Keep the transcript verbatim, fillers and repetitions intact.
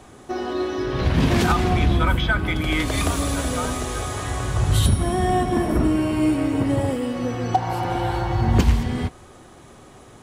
अपनी सुरक्षा के लिए